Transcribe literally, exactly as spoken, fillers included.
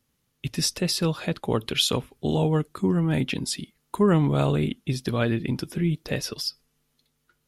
It is tehsil headquarters of Lower Kurram Agency. Kurram Valley is divided into three tehsils.